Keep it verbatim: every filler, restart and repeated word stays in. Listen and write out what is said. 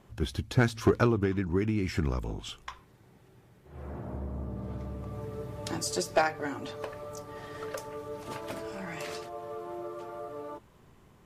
is to test for elevated radiation levels. That's just background.